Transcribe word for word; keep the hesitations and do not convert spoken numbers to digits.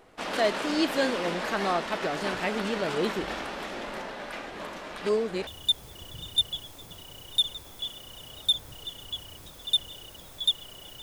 在第一分，我们看到他表现还是以稳为主。都给。